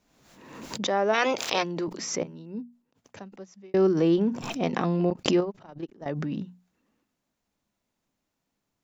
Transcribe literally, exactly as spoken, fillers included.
Jalan Endut Senin, Compassvale Link and Ang Mo Kio Public Library.